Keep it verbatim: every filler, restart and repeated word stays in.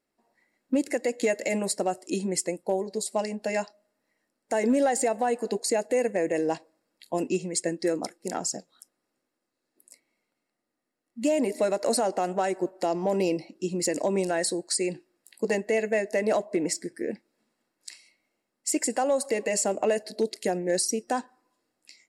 Mitkä tekijät ennustavat ihmisten koulutusvalintoja? Tai millaisia vaikutuksia terveydellä on ihmisten työmarkkina-asemaan? Geenit voivat osaltaan vaikuttaa moniin ihmisen ominaisuuksiin, kuten terveyteen ja oppimiskykyyn. Siksi taloustieteessä on alettu tutkia myös sitä,